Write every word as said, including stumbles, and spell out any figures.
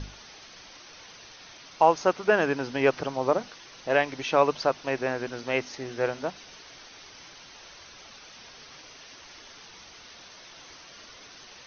Al satı denediniz mi yatırım olarak? Herhangi bir şey alıp satmayı denediniz mi Etsy üzerinden?